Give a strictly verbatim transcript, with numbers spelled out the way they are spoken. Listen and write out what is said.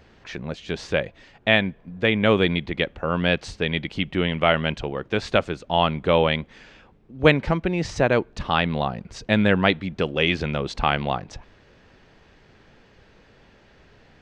let's just say. And they know they need to get permits. They need to keep doing environmental work. This stuff is ongoing. When companies set out timelines, and there might be delays in those timelines,